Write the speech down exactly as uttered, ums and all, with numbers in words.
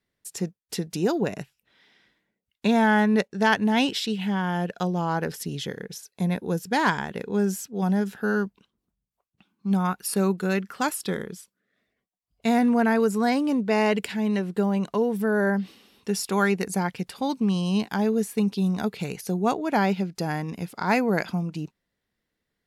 to, to deal with. And that night she had a lot of seizures, and it was bad. It was one of her not so good clusters. And when I was laying in bed, kind of going over the story that Zach had told me, I was thinking, okay, so what would I have done if I were at Home Depot